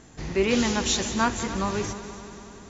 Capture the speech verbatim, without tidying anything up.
беременна в шестнадцать новый